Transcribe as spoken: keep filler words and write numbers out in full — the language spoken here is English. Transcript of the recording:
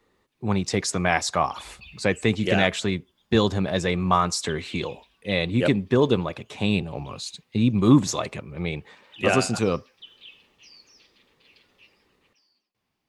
when he takes the mask off. Because I think you yeah. can actually build him as a monster heel. And you yep. can build him like a Kane almost. He moves like him. I mean, yeah. let's listen to a